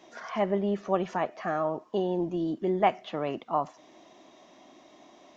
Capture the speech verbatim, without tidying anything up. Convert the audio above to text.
heavily fortified town in the electorate of